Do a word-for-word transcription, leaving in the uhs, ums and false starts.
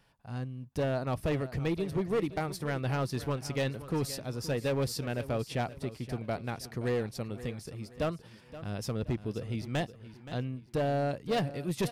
and uh, and our favourite comedians. We really bounced around the houses once again. Of course, as I say, there was some N F L chat, particularly talking about Nat's career and some of the things that he's done, uh, some of the people that he's met, and uh, yeah, it was just